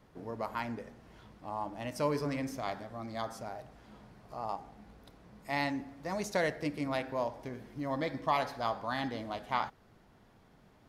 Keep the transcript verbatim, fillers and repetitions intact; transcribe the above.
We're behind it. Um, and it's always on the inside, never on the outside. Uh, and then we started thinking like, well, you know, we're making products without branding, like how,